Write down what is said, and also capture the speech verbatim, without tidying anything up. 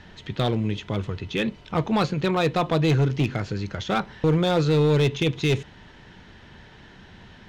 Spitalul Municipal Fărticeni. Acum suntem la etapa de hârtii, ca să zic așa. Urmează o recepție